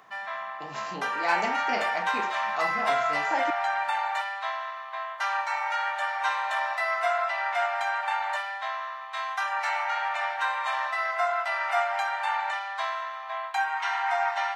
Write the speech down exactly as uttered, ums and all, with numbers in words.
Yeah, that's it. I keep, I was not obsessed. I keep